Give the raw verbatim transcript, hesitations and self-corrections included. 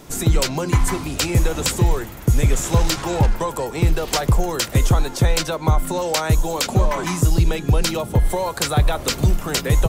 Send your money to the end of the story. Niggas slowly going broke, gon' end up like Corey. Ain't tryna change up my flow, I ain't going corporate. Easily make money off a fraud, cause I got the blueprint. They